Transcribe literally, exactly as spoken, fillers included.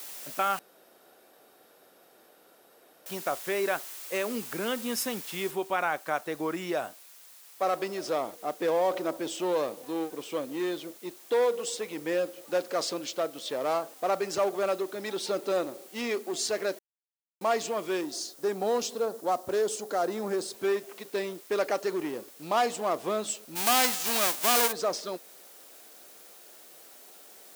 Tá? Quinta-feira é um grande incentivo para a categoria. Parabenizar a P O C na pessoa do professor Anísio e todo o segmento da educação do Estado do Ceará. Parabenizar o governador Camilo Santana e o secretário. Mais uma vez, demonstra o apreço, o carinho, o respeito que tem pela categoria. Mais um avanço, mais uma valorização.